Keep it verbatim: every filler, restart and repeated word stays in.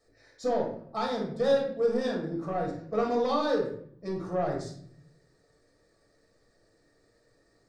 So, I am dead with him in Christ, but I'm alive in Christ.